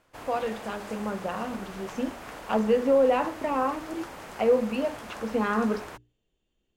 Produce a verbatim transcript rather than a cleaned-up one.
fora de casa tem umas árvores, assim, às vezes eu olhava pra árvore, aí eu via, tipo assim, a árvore